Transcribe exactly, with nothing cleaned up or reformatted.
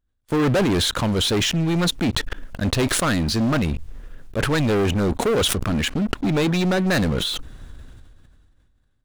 For rebellious conversation we must beat, and take fines in money, but when there is no cause for punishment we may be magnanimous.